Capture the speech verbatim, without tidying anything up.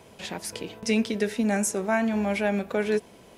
warszawskiej. Dzięki dofinansowaniu możemy korzystać